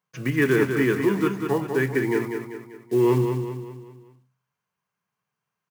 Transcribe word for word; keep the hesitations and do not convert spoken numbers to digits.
Bieren tweehonderd handtekeningen oan